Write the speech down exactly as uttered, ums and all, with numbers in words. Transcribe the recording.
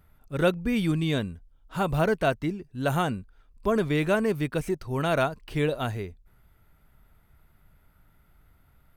Rugby union हा भारतातील लहान पण वेगाने विकसित होणारा खेळ आहे.